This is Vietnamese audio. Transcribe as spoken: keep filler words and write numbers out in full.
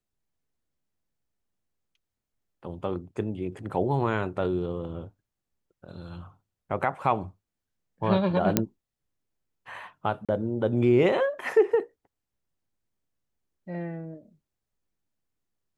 Toàn từ kinh dị kinh khủng không ha, từ uh, cao cấp không. Hoạch định, hoạch định định nghĩa. Ừ.